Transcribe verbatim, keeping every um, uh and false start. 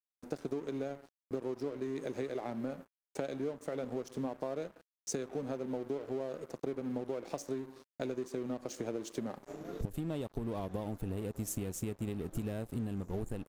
نتخذه إلا بالرجوع للهيئة العامة. فاليوم فعلا هو اجتماع طارئ، سيكون هذا الموضوع هو تقريبا الموضوع الحصري الذي سيناقش في هذا الاجتماع. وفيما يقول أعضاء في الهيئة السياسية للائتلاف إن المبعوث